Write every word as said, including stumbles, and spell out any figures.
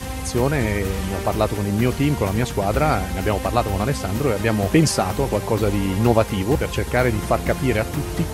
Ne ho parlato con il mio team, con la mia squadra, ne abbiamo parlato con Alessandro e abbiamo pensato a qualcosa di innovativo per cercare di far capire a tutti